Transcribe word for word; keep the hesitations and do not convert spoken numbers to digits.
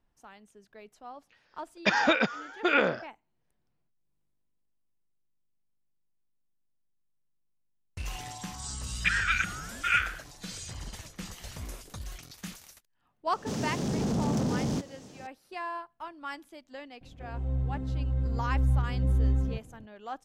Sciences grade twelves. I'll see you guys in a different okay. Welcome back, grade twelve Mindsetters. You are here on Mindset Learn Extra watching Life Sciences. Yes, I know lots